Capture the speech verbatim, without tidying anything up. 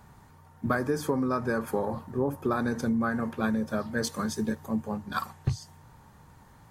By this formula, therefore, dwarf planet and minor planet are best considered compound nouns.